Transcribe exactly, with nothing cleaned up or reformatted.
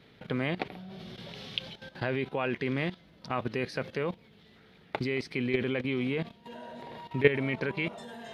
में heavy quality में आप देख सकते हो। ये इसकी लीड लगी हुई है डेढ़ मीटर की।